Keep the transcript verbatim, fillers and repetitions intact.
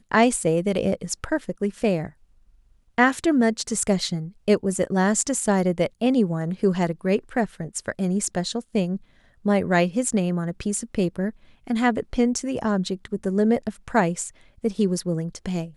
I say that it is perfectly fair." After much discussion, it was at last decided that anyone who had a great preference for any special thing might write his name on a piece of paper and have it pinned to the object with the limit of price that he was willing to pay.